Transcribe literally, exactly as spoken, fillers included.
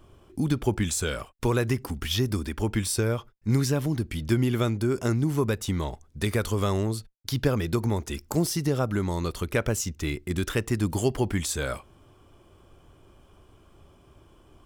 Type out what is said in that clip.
ou de propulseurs. Pour la découpe jet d'eau des propulseurs, nous avons depuis deux mille vingt-deux un nouveau bâtiment, D quatre-vingt-onze, qui permet d'augmenter considérablement notre capacité et de traiter de gros propulseurs.